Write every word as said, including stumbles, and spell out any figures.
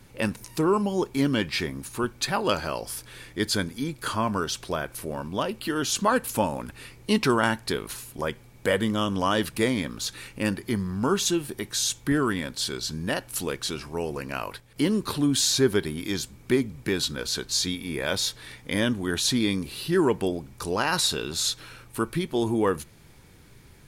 and Thermal Imaging for telehealth. It's an e-commerce platform like your smartphone, interactive like betting on live games, and immersive experiences Netflix is rolling out. Inclusivity is big business at C E S, and we're seeing hearable glasses for people who are